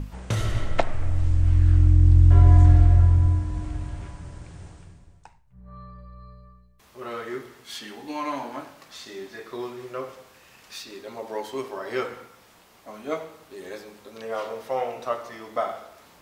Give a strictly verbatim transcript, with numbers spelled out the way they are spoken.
What up, you? Shit, what going on, man? Shit, just cool, you know. Shit, that my bro Swift right here. Oh, yeah? Yeah, that's the nigga I was on the phone talking to you about.